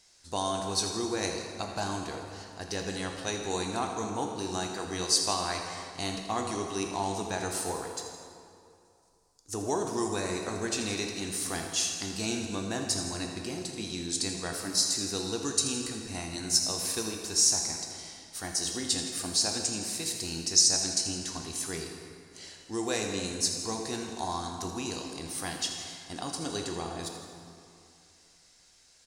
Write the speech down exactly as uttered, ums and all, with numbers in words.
Bond was a roue, a bounder, a debonair playboy not remotely like a real spy, and arguably all the better for it. The word roue originated in French and gained momentum when it began to be used in reference to the libertine companions of Philippe the Second, France's regent from seventeen fifteen to seventeen twenty-three. Roue means broken on the wheel in French, and ultimately derived